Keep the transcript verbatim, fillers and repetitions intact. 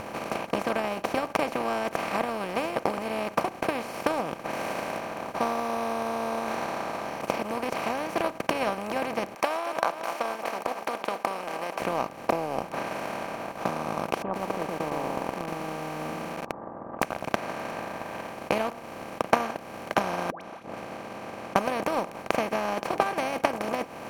이소라의 기억해줘와 잘 어울릴 오늘의 커플송. 어, 제목에 자연스럽게 연결이 됐던 앞선 두 곡도 조금 눈에 들어왔고, 어, 기억해줘. 음, 이렇게, 아, 아, 아무래도 제가 초반에 딱 눈에